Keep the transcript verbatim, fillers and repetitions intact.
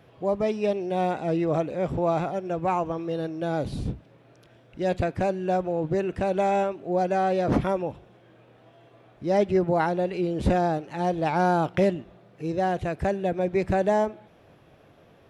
وبينا أيها الإخوة أن بعضا من الناس يتكلم بالكلام ولا يفهمه. يجب على الإنسان العاقل إذا تكلم بكلام